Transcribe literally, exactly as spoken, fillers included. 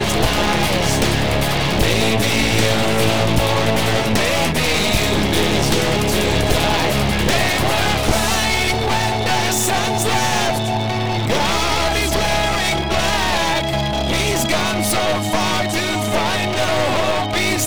Maybe you're a mourner, maybe you deserve to die. They were crying when their sons left. God is wearing black. He's gone so far to find no hope. He's